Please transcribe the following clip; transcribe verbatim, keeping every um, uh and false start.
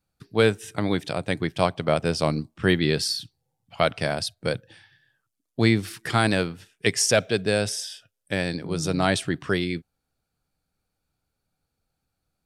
with, I mean, we've, I think we've talked about this on previous podcasts, but we've kind of accepted this, and it was a nice reprieve.